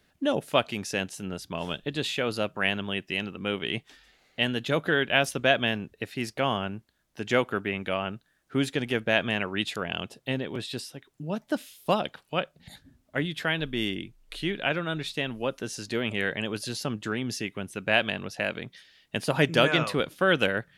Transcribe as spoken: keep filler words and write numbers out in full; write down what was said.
no fucking sense in this moment. It just shows up randomly at the end of the movie. And the Joker asks the Batman if he's gone, the Joker being gone, who's going to give Batman a reach around? And it was just like, what the fuck? What? Are you trying to be cute? I don't understand what this is doing here. And it was just some dream sequence that Batman was having. And so I dug no. into it further.